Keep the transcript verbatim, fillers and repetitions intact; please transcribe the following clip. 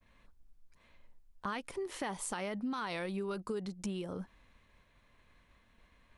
I confess I admire you a good deal.